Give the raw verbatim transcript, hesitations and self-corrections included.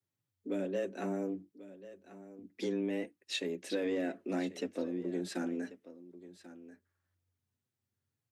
Böyle em, böyle em, bilme şeyi trivia night yapalım bugün seninle. Yapalım bugün seninle.